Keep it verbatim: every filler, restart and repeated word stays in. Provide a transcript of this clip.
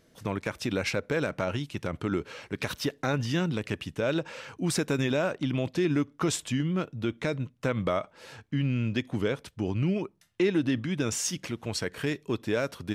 dans le quartier de la Chapelle à Paris, qui est un peu le, le quartier indien de la capitale, où cette année-là, il montait le costume de Kantamba, une découverte pour nous et le début d'un cycle consacré au théâtre des